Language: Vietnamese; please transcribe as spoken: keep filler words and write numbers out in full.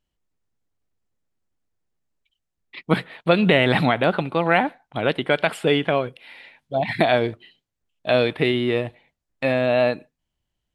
V- vấn đề là ngoài đó không có Grab, ngoài đó chỉ có taxi thôi. Và ừ, ừ thì ờ,